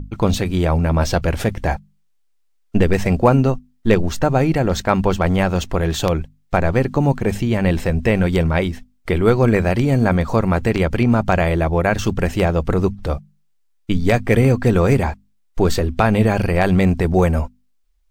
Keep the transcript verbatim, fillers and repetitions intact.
conseguía una masa perfecta. De vez en cuando, le gustaba ir a los campos bañados por el sol para ver cómo crecían el centeno y el maíz, que luego le darían la mejor materia prima para elaborar su preciado producto. Y ya creo que lo era, pues el pan era realmente bueno.